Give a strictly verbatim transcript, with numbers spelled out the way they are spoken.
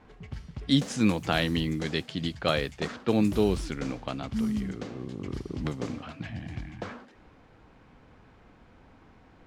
いつのタイミングで切り替えて布団どうするのかなという部分がね、